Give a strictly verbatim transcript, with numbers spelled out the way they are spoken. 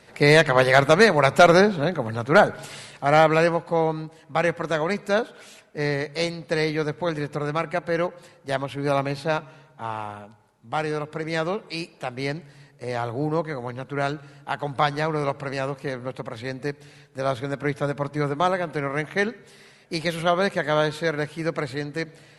que acaba de llegar también. Buenas tardes, ¿eh? Como es natural. Ahora hablaremos con varios protagonistas, eh, entre ellos después el director de marca, pero ya hemos subido a la mesa a varios de los premiados y también eh, alguno que, como es natural, acompaña a uno de los premiados, que es nuestro presidente de la Asociación de Periodistas Deportivos de Málaga, Antonio Rengel, y que eso sabes que acaba de ser elegido presidente